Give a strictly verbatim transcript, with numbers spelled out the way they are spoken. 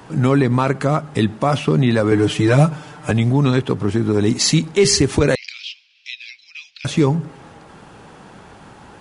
no le marca el paso ni la velocidad a ninguno de estos proyectos de ley. Si ese fuera el caso, en alguna ocasión